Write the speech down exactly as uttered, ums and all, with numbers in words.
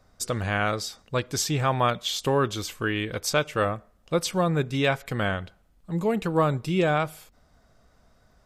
system has, like to see how much storage is free, et cetera, let's run the df command. I'm going to run df